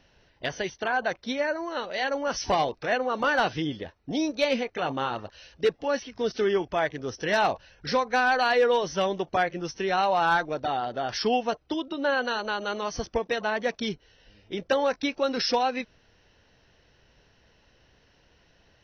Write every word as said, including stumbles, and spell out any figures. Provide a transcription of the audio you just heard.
Essa estrada aqui era, uma, era um asfalto, era uma maravilha. Ninguém reclamava. Depois que construiu o Parque Industrial, jogaram a erosão do Parque Industrial, a água da, da chuva, tudo na, na, na, nas nossas propriedades aqui. Então aqui quando chove...